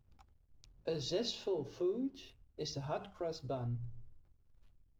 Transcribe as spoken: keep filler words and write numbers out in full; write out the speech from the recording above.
A zestful food is the hot cross bun.